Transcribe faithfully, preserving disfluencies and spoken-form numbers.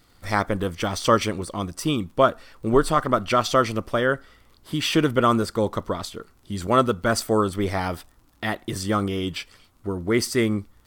happened if Josh Sargent was on the team. But when we're talking about Josh Sargent, a player, he should have been on this Gold Cup roster. He's one of the best forwards we have at his young age. We're wasting